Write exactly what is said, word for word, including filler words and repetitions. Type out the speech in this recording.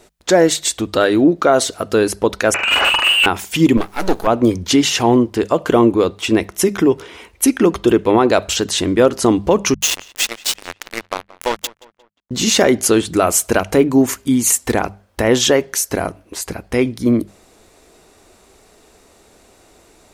Cześć, tutaj Łukasz, a to jest podcast na firma, a dokładnie dziesiąty okrągły odcinek cyklu, cyklu, który pomaga przedsiębiorcom poczuć się. Dzisiaj coś dla strategów i strateżek, stra, strategiń.